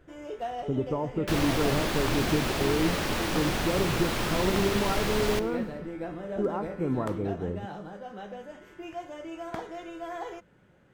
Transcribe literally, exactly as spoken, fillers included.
And it's also can be very helpful as your kids age. Instead of just telling them why they're there, you ask them why they're there.